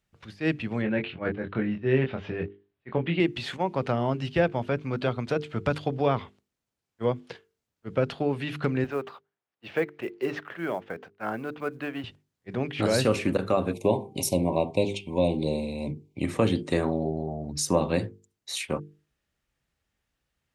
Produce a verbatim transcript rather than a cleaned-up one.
pousser. Et puis bon, il y en a qui vont être alcoolisés. Enfin, c'est c'est compliqué. Et puis souvent, quand tu as un handicap, en fait, moteur comme ça, tu peux pas trop boire. Tu vois? Tu peux pas trop vivre comme les autres. Ce qui fait que tu es exclu, en fait. Tu as un autre mode de vie. Et donc, tu Bien sûr, je restes. suis d'accord avec toi. Et ça me rappelle, tu vois, les- une fois j'étais en soirée sur